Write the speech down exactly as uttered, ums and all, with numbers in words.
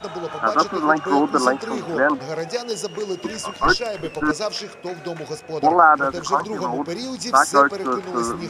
Було побачити футбол плюс інтригу. Городяни забили три сухі шайби, показавши, хто в дому господар. Проте вже в другому періоді все перекинулось ніг